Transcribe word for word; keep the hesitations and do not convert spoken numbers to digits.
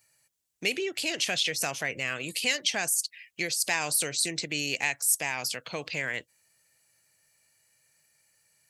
maybe you can't trust yourself right now. You can't trust your spouse or soon to be ex-spouse or co-parent.